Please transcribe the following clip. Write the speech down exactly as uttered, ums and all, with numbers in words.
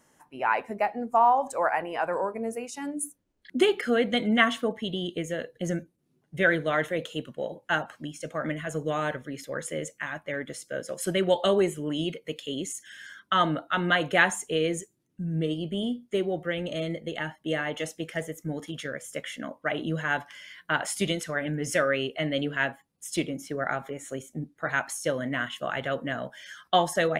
F B I could get involved or any other organizations? They could. The Nashville P D is a is a very large, very capable uh, police department, has a lot of resources at their disposal. So they will always lead the case. Um, um, my guess is maybe they will bring in the F B I just because it's multi-jurisdictional, right? You have uh, students who are in Missouri, and then you have students who are obviously perhaps still in Nashville. I don't know. Also, I